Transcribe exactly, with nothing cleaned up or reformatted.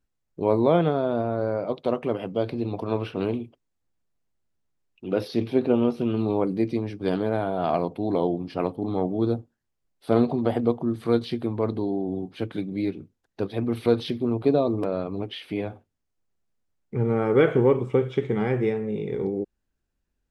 والله انا اكتر اكله بحبها اكيد المكرونه بشاميل. بس الفكره مثلا ان والدتي مش بتعملها على طول او مش على طول موجوده. فانا ممكن بحب اكل الفرايد تشيكن برضو بشكل كبير. انت بتحب الفرايد تشيكن وكده ولا مالكش فيها؟ انا باكل برضه فرايد تشيكن عادي يعني.